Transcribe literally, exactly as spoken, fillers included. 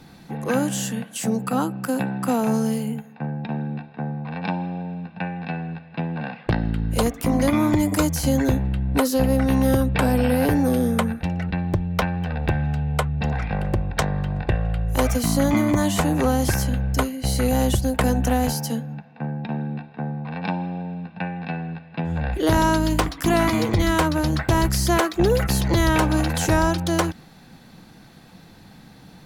Лучше, чем кока-колы. Едким дымом никотина, не зови меня Полина. Это все не в нашей власти, ты сияешь на контрасте. Левый край неба, так согнуть мне бы, чёрта.